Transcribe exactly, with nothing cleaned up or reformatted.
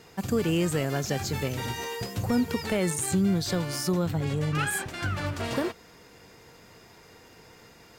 natureza elas já tiveram. Quanto pezinho já usou Havaianas. Quanto